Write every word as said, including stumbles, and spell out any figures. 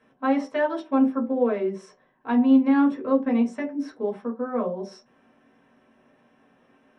I established one for boys. I mean now to open a second school for girls."